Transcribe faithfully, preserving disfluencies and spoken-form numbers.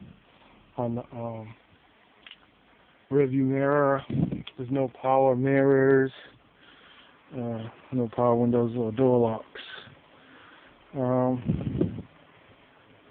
on the um, rearview mirror. There's no power mirrors, uh, no power windows or door locks. Um,